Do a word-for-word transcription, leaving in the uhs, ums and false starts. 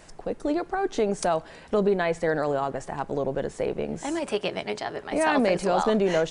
quickly approaching, so it'll be nice there in early August to have a little bit of savings. I might take advantage of it myself. Yeah, I may too. Well. I was going to do no